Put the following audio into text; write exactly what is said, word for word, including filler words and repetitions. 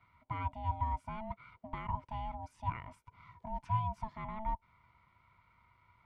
بعد لازم بر عهده روسیه است. روتین سخنان